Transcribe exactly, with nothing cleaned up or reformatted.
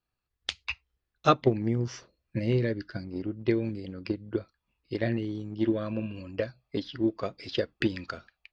Apple mmyufu naye erabika ng'eruddewo ng'enogeddwa era n'eyingirwamu munda ekiwuka ekya ppinka.